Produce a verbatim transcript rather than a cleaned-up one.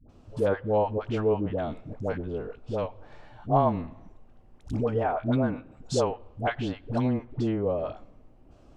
Yes, well, what you will be down if I deserve it. So, um, but yeah, and then, so, actually, coming to, uh,